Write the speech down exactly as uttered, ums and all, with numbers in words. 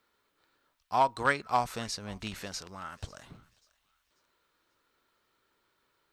All great offensive and defensive line play.